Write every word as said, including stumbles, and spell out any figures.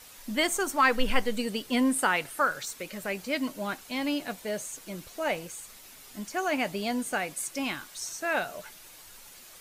This is why we had to do the inside first, because I didn't want any of this in place until I had the inside stamped. So